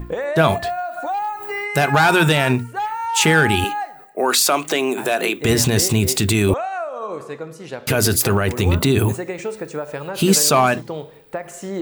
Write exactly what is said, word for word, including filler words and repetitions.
Don't. That rather than charity or something that a business needs to do because it's the right thing to do, he saw it